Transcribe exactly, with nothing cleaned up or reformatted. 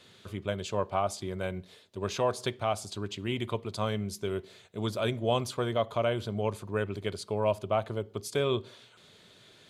playing a short pass to you, and then there were short stick passes to Richie Reid a couple of times. There, it was I think once where they got cut out and Waterford were able to get a score off the back of it, but still